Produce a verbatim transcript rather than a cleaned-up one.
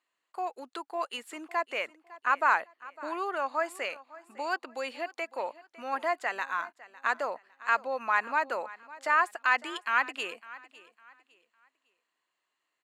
ᱠᱚ ᱩᱛᱩ ᱠᱚ ᱤᱥᱤᱱ ᱠᱟᱛᱮᱫ ᱟᱵᱟᱨ ᱦᱩᱲᱩ ᱨᱚᱦᱚᱭ ᱥᱮ ᱵᱟᱹᱫᱽ ᱵᱟᱹᱭᱦᱟᱹᱲ ᱛᱮᱠᱚ ᱢᱚᱦᱰᱟ ᱪᱟᱞᱟᱜᱼᱟ᱾ ᱟᱫᱚ ᱟᱵᱚ ᱢᱟᱱᱣᱟ ᱫᱚ ᱪᱟᱥ ᱟᱹᱰᱤ ᱟᱸᱴ ᱜᱮ